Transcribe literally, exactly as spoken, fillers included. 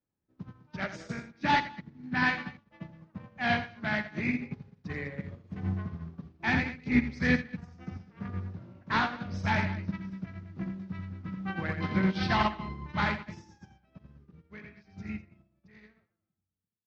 Just a jackknife and back he did, and he keeps it out of sight. When the shark bites with his teeth,